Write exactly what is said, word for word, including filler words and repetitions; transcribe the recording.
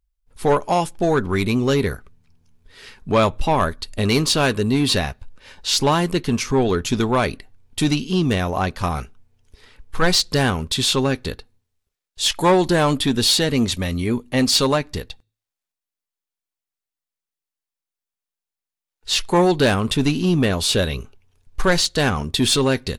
for off-board reading later. While parked and inside the News app, slide the controller to the right to the email icon. Press down to select it. Scroll down to the Settings menu and select it. Scroll down to the Email setting. Press down to select it.